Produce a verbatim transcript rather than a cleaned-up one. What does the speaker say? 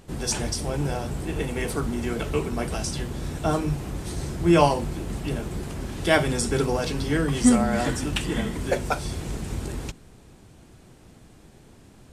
This next one, uh, and you may have heard me do an open mic last year. Um, we all, you know, Gavin is a bit of a legend here. He's our, uh, you know, the,